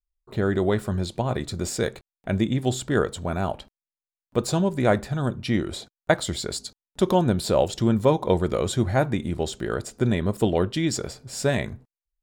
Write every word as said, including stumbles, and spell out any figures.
carried away from his body to the sick, and the evil spirits went out. But some of the itinerant Jews, exorcists, took on themselves to invoke over those who had the evil spirits the name of the Lord Jesus, saying,